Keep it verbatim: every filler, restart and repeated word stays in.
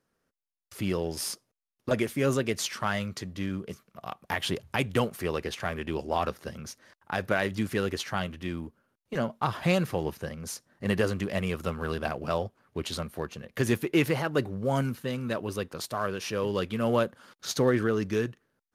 feels like it feels like it's trying to do it. Uh, actually, I don't feel like it's trying to do a lot of things. I but I do feel like it's trying to do, you know, a handful of things, and it doesn't do any of them really that well, which is unfortunate. Because if if it had like one thing that was like the star of the show, like, you know what, story's really good,